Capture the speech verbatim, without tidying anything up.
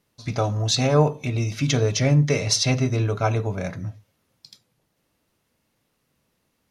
Ospita un museo e l'edificio adiacente è sede del locale governo.